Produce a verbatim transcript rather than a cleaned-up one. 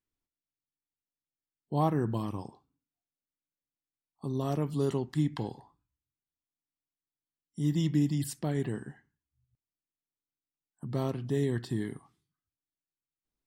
Water bottle. A lot of little people. Itty bitty spider. About a day or two.